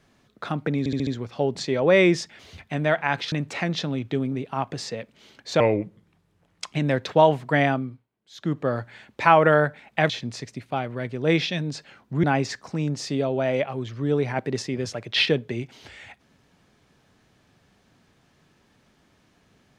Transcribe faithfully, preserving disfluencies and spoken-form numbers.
companies withhold C O As, and they're actually intentionally doing the opposite. So in their twelve gram scooper powder, sixty-five regulations, really nice, clean C O A. I was really happy to see this, like it should be.